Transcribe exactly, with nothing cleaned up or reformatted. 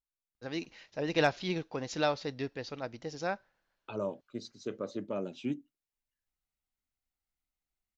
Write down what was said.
Ça veut dire, ça veut dire que la fille connaissait là où ces deux personnes habitaient, c'est ça? Alors, qu'est-ce qui s'est passé par la suite?